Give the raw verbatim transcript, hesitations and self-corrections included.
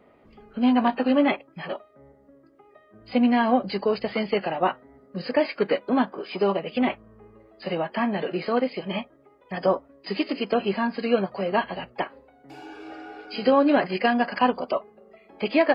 譜面が全く読めないなど、セミナーを受講した先生からは、難しくてうまく指導ができない。それは単なる理想ですよね。など、次々と批判するような声が上がった。指導には時間がかかること。出来上が